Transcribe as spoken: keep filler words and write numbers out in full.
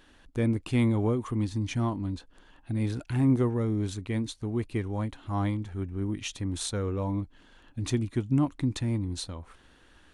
Then the king awoke from his enchantment, and his anger rose against the wicked white hind who had bewitched him so long, until he could not contain himself.